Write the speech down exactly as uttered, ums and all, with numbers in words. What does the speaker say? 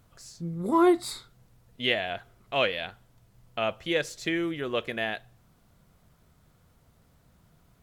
What? Yeah. Oh, yeah. Uh, P S two, you're looking at